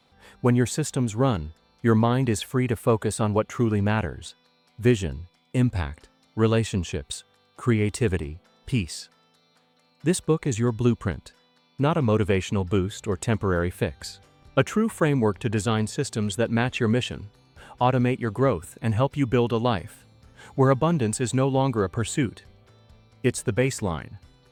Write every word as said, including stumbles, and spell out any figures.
When your systems run, your mind is free to focus on what truly matters: vision, impact, relationships, creativity, peace. This book is your blueprint, not a motivational boost or temporary fix. A true framework to design systems that match your mission, automate your growth, and help you build a life where abundance is no longer a pursuit. It's the baseline.